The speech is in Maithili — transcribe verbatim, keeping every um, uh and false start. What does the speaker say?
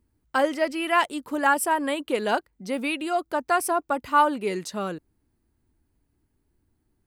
अल जजीरा ई खुलासा नहि कयलक जे वीडियो कतयसँ पठाओल गेल छल।